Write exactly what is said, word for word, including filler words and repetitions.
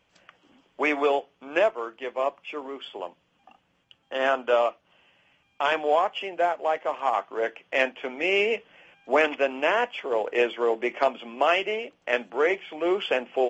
We will never give up Jerusalem. And uh, I'm watching that like a hawk, Rick. And to me, when the natural Israel becomes mighty and breaks loose and fulfills